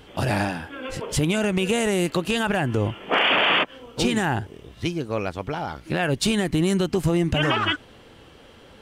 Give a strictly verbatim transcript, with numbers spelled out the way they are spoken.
Hola. Señor Miguel, ¿con quién hablando? China. Uy, sigue con la soplada. Claro, China teniendo tufo bien paloma.